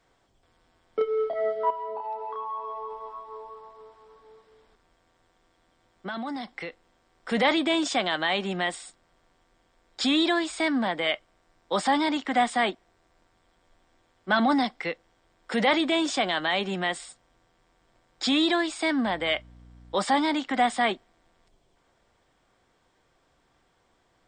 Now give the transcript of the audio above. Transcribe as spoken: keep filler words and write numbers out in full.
まもなく下り電車が参ります。黄色い線までお下がりください。まもなく下り電車が参ります。黄色い線までお下がりください。